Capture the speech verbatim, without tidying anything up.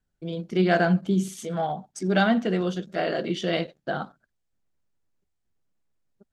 Mi intriga tantissimo. Sicuramente devo cercare la ricetta.